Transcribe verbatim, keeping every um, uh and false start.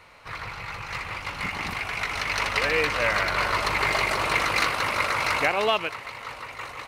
Laser. Gotta love it.